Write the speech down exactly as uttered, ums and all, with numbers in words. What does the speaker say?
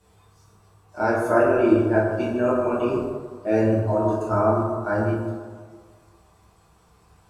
I finally had enough money and on the time I need.